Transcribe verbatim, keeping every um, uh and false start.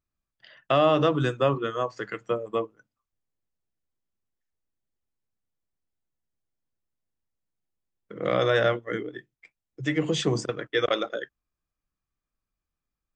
اه دبلن دبلن، اه افتكرتها دبلن. آه لا يا عم عيب عليك. تيجي نخش مسابقة كده ولا حاجة؟